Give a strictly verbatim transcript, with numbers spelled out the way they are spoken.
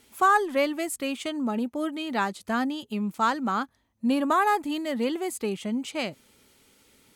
Imphal railway station મણિપુરની રાજધાની ઇમ્ફાલમાં નિર્માણાધીન railway station છે.